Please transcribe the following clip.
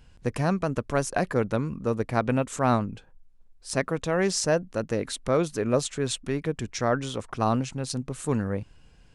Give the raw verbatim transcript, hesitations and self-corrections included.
The camp and the press echoed them, though the cabinet frowned. Secretaries said that they exposed the illustrious speaker to charges of clownishness and buffoonery.